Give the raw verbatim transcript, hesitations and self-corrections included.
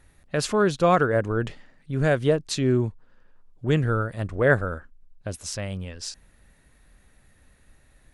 As for his daughter, Edward, you have yet to win her and wear her, as the saying is.